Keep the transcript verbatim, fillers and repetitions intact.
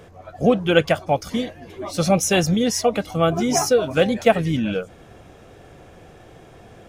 Route de la Carpenterie, soixante-seize mille cent quatre-vingt-dix Valliquerville